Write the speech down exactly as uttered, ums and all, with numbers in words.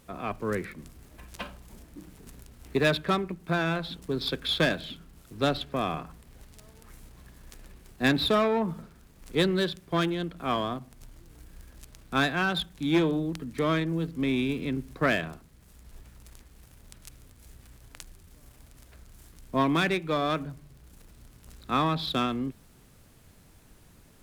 uh, operation. It has come to pass with success thus far. And so, in this poignant hour, I ask you to join with me in prayer. Almighty God, our Son,